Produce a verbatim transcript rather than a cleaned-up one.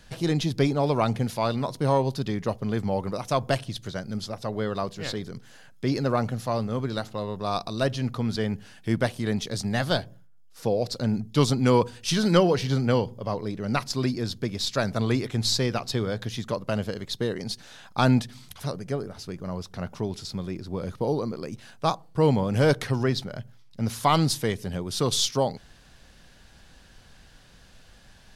Becky Lynch is beating all the rank and file, not to be horrible to Doudrop and Liv Morgan, but that's how Becky's presenting them, so that's how we're allowed to yeah. receive them. Beating the rank and file, nobody left, blah, blah, blah. A legend comes in who Becky Lynch has never fought and doesn't know, she doesn't know what she doesn't know about Lita, and that's Lita's biggest strength, and Lita can say that to her because she's got the benefit of experience. And I felt a bit guilty last week when I was kind of cruel to some of Lita's work, but ultimately, that promo and her charisma and the fans' faith in her was so strong.